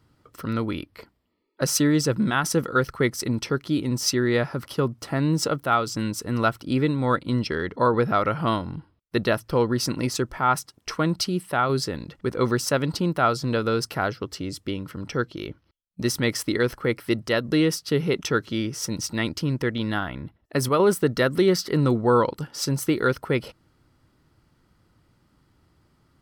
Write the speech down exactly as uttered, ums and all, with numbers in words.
from the week. A series of massive earthquakes in Turkey and Syria have killed tens of thousands and left even more injured or without a home. The death toll recently surpassed twenty thousand, with over seventeen thousand of those casualties being from Turkey. This makes the earthquake the deadliest to hit Turkey since nineteen thirty-nine, as well as the deadliest in the world since the earthquake